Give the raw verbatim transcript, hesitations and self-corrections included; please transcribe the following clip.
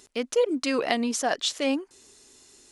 It didn't do any such thing.